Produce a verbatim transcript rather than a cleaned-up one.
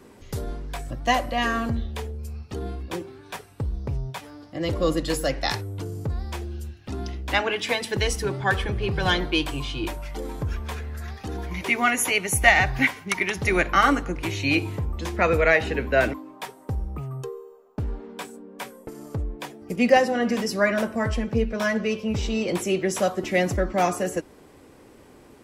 Put that down. And then close it just like that. Now I'm going to transfer this to a parchment paper lined baking sheet. If you want to save a step, you could just do it on the cookie sheet, which is probably what I should have done. If you guys want to do this right on the parchment paper lined baking sheet and save yourself the transfer process,